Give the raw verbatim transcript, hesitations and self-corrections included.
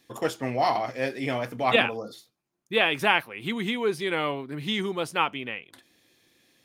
or Chris Benoit, at, you know, at the bottom yeah. of the list. Yeah, exactly. He he was, you know, he who must not be named.